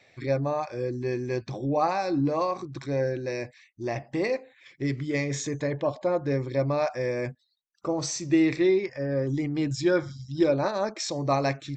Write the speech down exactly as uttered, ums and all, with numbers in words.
vraiment euh, le, le droit, l'ordre, euh, le- la paix, eh bien, c'est important de vraiment euh, considérer euh, les médias violents hein, qui sont dans la culture